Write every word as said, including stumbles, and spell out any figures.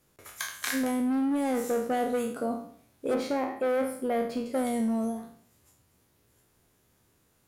La niña del papá rico. Ella es la chica de moda.